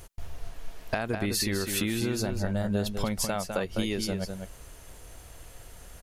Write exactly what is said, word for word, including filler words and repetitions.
Adebisi refuses and Hernandez points out that he is in a